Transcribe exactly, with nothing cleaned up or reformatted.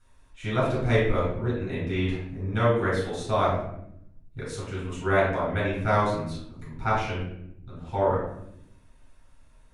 She left a paper, written indeed in no graceful style, yet such as was read by many thousands with compassion and horror.